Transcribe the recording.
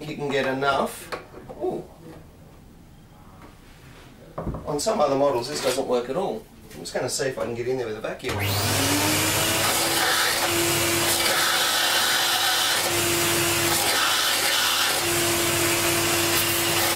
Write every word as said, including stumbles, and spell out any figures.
You can get enough. Ooh. On some other models this doesn't work at all. I'm just going to see if I can get in there with a vacuum.